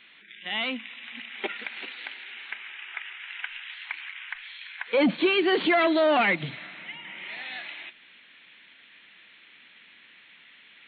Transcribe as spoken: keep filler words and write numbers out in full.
Say? Is Jesus your Lord?